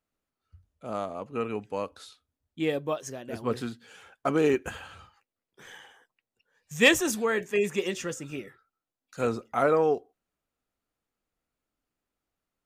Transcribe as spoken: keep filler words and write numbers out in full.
Uh, I'm gonna go Bucks. Yeah, Bucks got that. As one. much as, I mean, this is where things get interesting here. Because I don't.